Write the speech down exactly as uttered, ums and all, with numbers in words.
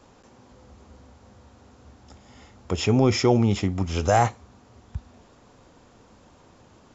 почему еще умничать будешь да